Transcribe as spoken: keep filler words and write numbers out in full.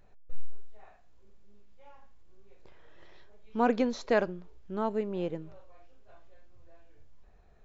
моргенштерн новый мерин